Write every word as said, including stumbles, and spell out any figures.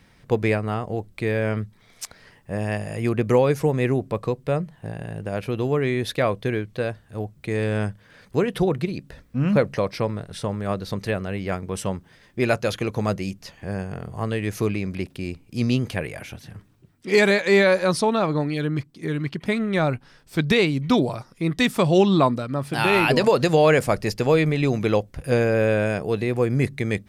på bena och eh, eh, gjorde bra ifrån mig i Europacupen. Eh, där, så då var det ju scouter ute och eh, då var det Tord Grip, mm. självklart, som, som jag hade som tränare i Young Boys, som ville att jag skulle komma dit. Eh, han har ju full inblick i, i min karriär, så att säga. Är det är en sån övergång, är det mycket, är det mycket pengar för dig då? Inte i förhållande, men för nah, dig då? Det var, det var det faktiskt. Det var ju miljonbelopp eh, och det var ju mycket, mycket